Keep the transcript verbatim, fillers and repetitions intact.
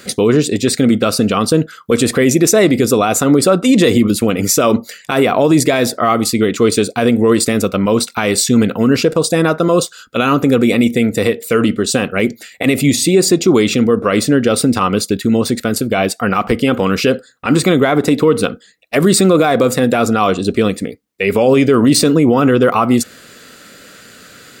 exposures, it's just going to be Dustin Johnson, which is crazy to say because the last time we saw D J, he was winning. So uh, yeah, all these guys are obviously great choices. I think Rory stands out the most. I assume in ownership he'll stand out the most, but I don't think it'll be anything to hit thirty percent, right? And if you see a situation where Bryson or Justin Thomas, the two most expensive guys, are not picking up ownership, I'm just going to gravitate towards them. Every single guy above ten thousand dollars is appealing to me. They've all either recently won or they're obviously